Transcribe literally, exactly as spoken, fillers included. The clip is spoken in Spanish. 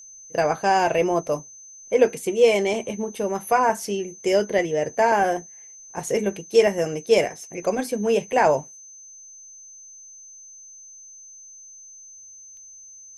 trabajar remoto. Es lo que se viene, es mucho más fácil, te da otra libertad, haces lo que quieras de donde quieras. El comercio es muy esclavo.